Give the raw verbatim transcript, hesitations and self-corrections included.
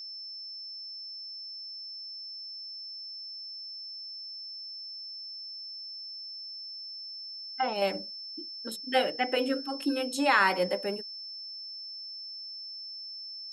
É, acho que de- depende um pouquinho de área, depende